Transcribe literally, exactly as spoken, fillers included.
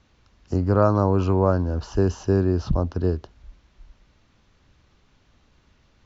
игра на выживание все серии смотреть